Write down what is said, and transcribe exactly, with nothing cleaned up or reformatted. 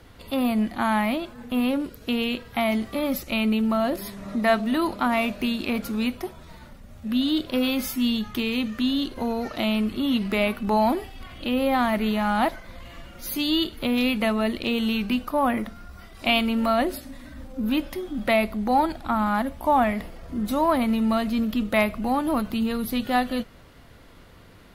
N I M A L S, animals. W I T H with B A C K B O N E, backbone. A R E R C A L L E D, called. Animals with backbone are called. जो animal जिनकी backbone होती है उसे क्या कहते